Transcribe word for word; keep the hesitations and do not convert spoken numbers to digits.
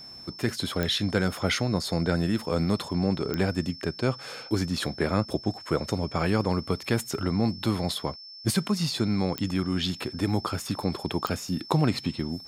Au texte sur la Chine d'Alain Frachon dans son dernier livre « Un autre monde, l'ère des dictateurs » aux éditions Perrin, propos que vous pouvez entendre par ailleurs dans le podcast Le Monde devant soi. Mais ce positionnement idéologique, démocratie contre autocratie, comment l'expliquez-vous ?